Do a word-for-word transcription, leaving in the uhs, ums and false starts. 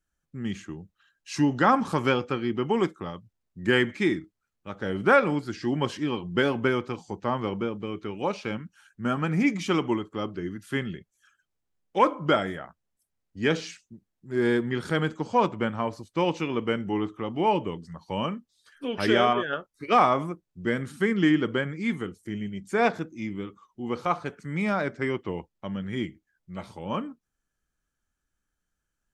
מישהו שהוא גם חבר טרי בבולט קלאב, גייב קיד. רק ההבדל הוא זה שהוא משאיר הרבה הרבה יותר חותם והרבה הרבה יותר רושם מהמנהיג של הבולט קלאב, דיוויד פינלי. עוד בעיה, יש אה, מלחמת כוחות בין House of Torture לבין בולט קלאב War Dogs, נכון? היה קרב בין פינלי לבין איבל, פינלי ניצח את איבל ובכך התמיע את היותו המנהיג, נכון?